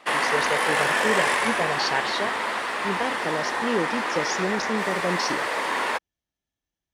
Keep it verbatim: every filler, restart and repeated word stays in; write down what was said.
Agències de cobertura i de la xarxa i marca les prioritzacions d'intervenció.